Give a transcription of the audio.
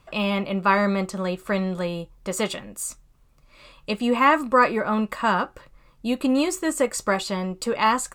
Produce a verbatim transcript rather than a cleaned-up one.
and environmentally friendly decisions. If you have brought your own cup, you can use this expression to ask